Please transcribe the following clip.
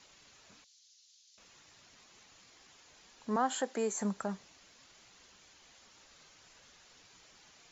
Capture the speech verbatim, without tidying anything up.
маша песенка